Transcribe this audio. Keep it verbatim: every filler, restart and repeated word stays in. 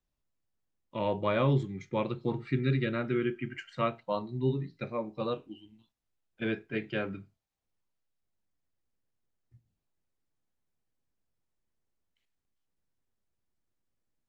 Aa, bayağı uzunmuş. Bu arada korku filmleri genelde böyle bir buçuk saat bandında olur. İlk defa bu kadar uzun. Evet, denk geldim.